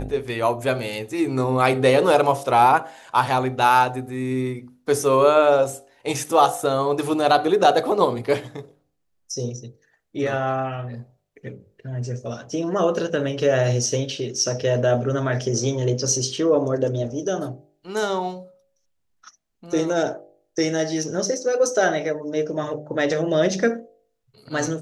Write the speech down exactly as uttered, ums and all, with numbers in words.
T V, obviamente. Não, a ideia não era mostrar a realidade de pessoas em situação de vulnerabilidade econômica. Sim, sim. E Não. a. Ah, eu ia falar. Tem uma outra também que é recente, só que é da Bruna Marquezine ali. Tu assistiu O Amor da Minha Vida ou não? Não, Tem não. na, tem na Disney. Não sei se tu vai gostar, né? Que é meio que uma comédia romântica, mas no